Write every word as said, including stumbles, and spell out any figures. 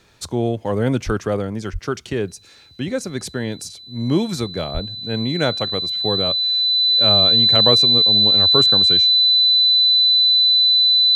school, or they're in the church rather, and these are church kids, but you guys have experienced moves of God, and you and I have talked about this before about, uh, and you kind of brought something in our first conversation,